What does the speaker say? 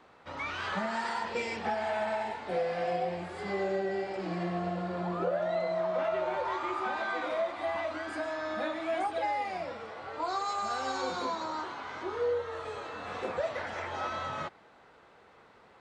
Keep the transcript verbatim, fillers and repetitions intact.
Happy birthday to you. Happy birthday, Lisa. Happy birthday. Oh.